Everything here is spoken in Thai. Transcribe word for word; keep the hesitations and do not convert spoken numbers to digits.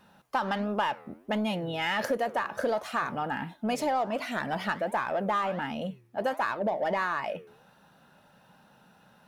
แต่มันแบบมันอย่างเงี้ยคือจะจ๋าคือเราถามแล้วนะไม่ใช่เราไม่ถามเราถามจะจ๋าว่าได้ไหมแล้วจะจ๋าก็บอกว่าได้